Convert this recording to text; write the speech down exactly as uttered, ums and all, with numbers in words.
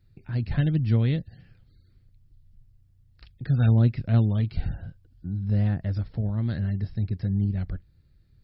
I kind of enjoy it because I like I like that as a forum, and I just think it's a neat opportunity.